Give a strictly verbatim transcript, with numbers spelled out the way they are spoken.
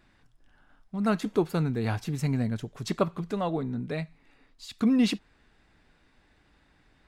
어, 나 집도 없었는데 야 집이 생기니까 좋고 집값 급등하고 있는데 금리 십